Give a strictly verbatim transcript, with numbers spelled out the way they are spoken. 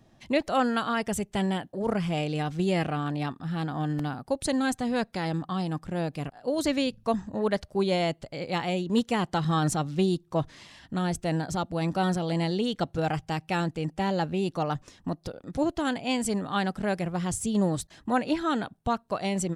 Nyt on aika sitten urheilija vieraan ja hän on KuPSin naisten hyökkääjä Aino Kröger. Uusi viikko, uudet kujeet ja ei mikä tahansa viikko. Naisten Sapujen kansallinen liiga pyörähtää käyntiin tällä viikolla, mutta puhutaan ensin Aino Kröger vähän sinusta. Mun on ihan pakko ensin